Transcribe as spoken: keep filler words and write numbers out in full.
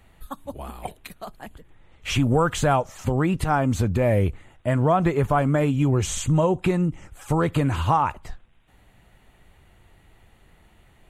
Oh wow. My God. She works out three times a day. And Rhonda, if I may, you were smoking freaking hot.